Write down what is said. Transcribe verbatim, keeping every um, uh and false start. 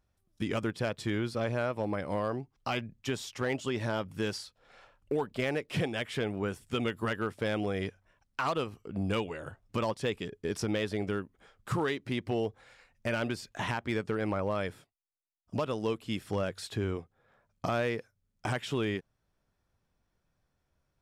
the other tattoos I have on my arm, I just strangely have this organic connection with the McGregor family out of nowhere, but I'll take it. It's amazing. They're great people, and I'm just happy that they're in my life. I'm about to low-key flex, too. I actually...